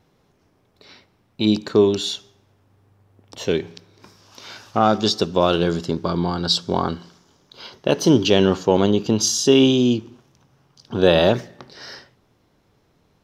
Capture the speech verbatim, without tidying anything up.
equals two. I've just divided everything by minus one. That's in general form, and you can see there